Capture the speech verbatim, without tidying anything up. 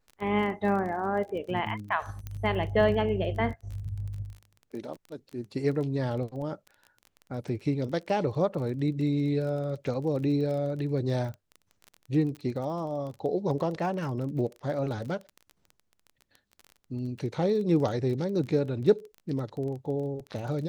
À, trời ơi, thiệt là ác Ừm. độc, sao lại chơi nhau như vậy ta? Thì đó là chị, chị em trong nhà luôn á. À, thì khi người ta bắt cá được hết rồi đi đi ờ, trở về đi ờ, đi về nhà, riêng chỉ có cô Út không có con cá nào nên buộc phải ở lại bắt. Ừ, thì thấy như vậy thì mấy người kia định giúp, nhưng mà cô cô cả hơi